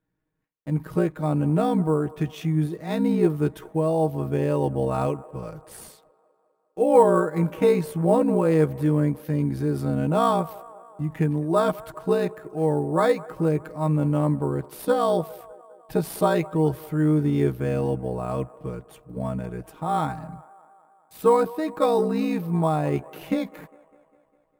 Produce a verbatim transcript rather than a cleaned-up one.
and click on a number to choose any of the twelve available outputs. Or, in case one way of doing things isn't enough, you can left-click or right-click on the number itself to cycle through the available outputs one at a time. So I think I'll leave my kick